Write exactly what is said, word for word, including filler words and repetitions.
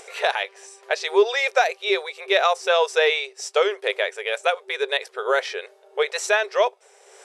Pickaxe. Actually, we'll leave that here. We can get ourselves a stone pickaxe, I guess. That would be the next progression. Wait, does sand drop?